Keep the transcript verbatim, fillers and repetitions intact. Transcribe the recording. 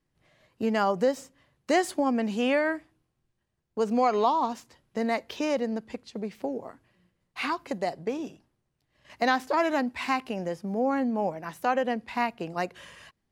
You know, this, this woman here was more lost than that kid in the picture before. How could that be? And I started unpacking this more and more, and I started unpacking, like,